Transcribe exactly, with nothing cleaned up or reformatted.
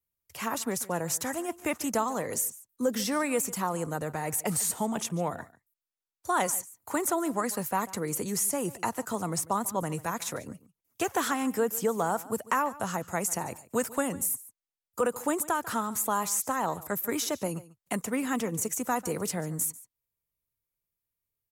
Cashmere sweater starting at fifty dollars. Luxurious Italian leather bags, and so much more. Plus, Quince only works with factories that use safe, ethical, and responsible manufacturing. Get the high-end goods you'll love without the high price tag with Quince. Go to quince.com slash style for free shipping and three sixty-five day returns.